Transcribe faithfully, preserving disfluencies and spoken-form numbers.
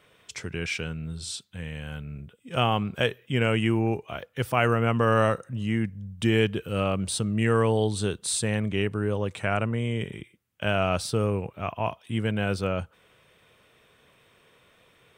traditions. And, um, you know, you, if I remember, you did um, some murals at San Gabriel Academy. Uh, so uh, even as a